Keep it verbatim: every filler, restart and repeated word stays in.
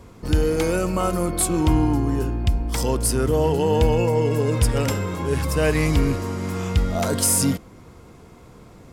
منو توی خاطراتم بهترین عکسی